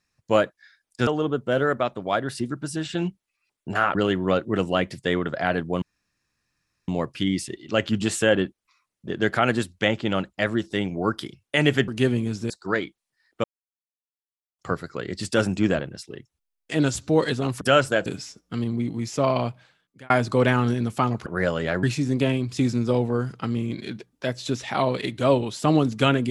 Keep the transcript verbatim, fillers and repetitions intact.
but a little bit better about the wide receiver position. Not really would have liked if they would have added one more piece. Like you just said, it they're kind of just banking on everything working. And if it's forgiving, is this great, but perfectly, it just doesn't do that in this league. And a sport is unforgiving. Does that? This? I mean, we we saw guys go down in the final really I preseason game. Season's over. I mean, it, that's just how it goes. Someone's gonna get.